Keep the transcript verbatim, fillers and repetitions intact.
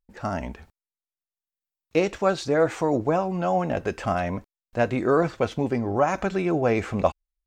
kind. It was therefore well known at the time that the Earth was moving rapidly away from the